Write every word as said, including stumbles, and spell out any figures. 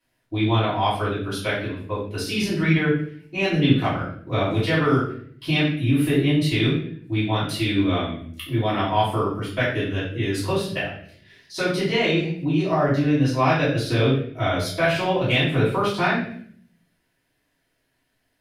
We want to offer the perspective of both the seasoned reader and the newcomer. Uh, whichever camp you fit into, we want to um, we want to offer a perspective that is close to that. So today we are doing this live episode uh, special again for the first time.